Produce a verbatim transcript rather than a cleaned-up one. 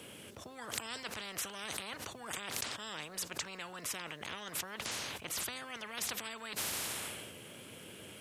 Poor on the peninsula and poor at times between Owen Sound and Allenford. It's fair on the rest of Highway